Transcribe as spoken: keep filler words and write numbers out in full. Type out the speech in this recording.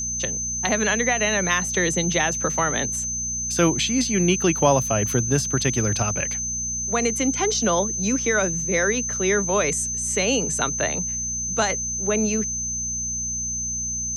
I have an undergrad and a master's in jazz performance. So she's uniquely qualified for this particular topic. When it's intentional, you hear a very clear voice saying something. But when you